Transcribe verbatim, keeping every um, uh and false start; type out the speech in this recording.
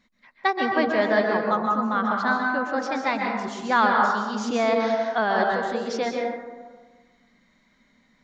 那你会觉得有帮助吗？好像，譬如说，现在你只需要提一些，呃，就是一些